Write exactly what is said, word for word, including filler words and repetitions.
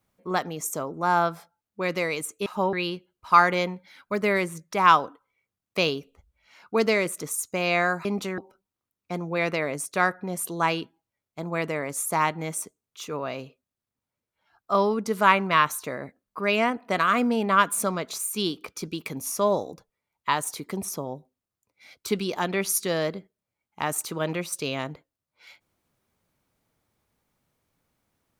let me sow love. Where there is hope, pardon. Where there is doubt, faith. Where there is despair, injury. And where there is darkness, light. And where there is sadness, joy. O Divine Master, grant that I may not so much seek to be consoled as to console, to be understood as to understand,